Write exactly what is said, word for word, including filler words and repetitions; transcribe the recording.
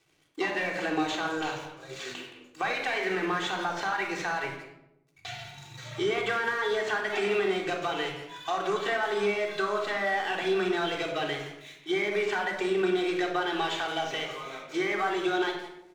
ये देख ले माशाल्लाह वाइट आइज में माशाल्लाह सारी की सारी। ये जो है ना ये साढ़े तीन महीने गब्बन है और दूसरे वाली ये दो से अढ़ाई महीने वाली गब्बन है। ये भी साढ़े तीन महीने की गब्बन है माशाल्लाह से। ये वाली जो है ना